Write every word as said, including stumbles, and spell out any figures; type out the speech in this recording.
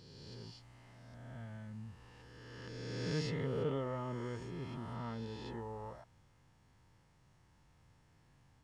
and fiddle around with